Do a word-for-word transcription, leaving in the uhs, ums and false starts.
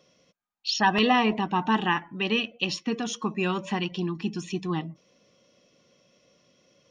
Sabela eta paparra bere estetoskopio hotzarekin ukitu zituen.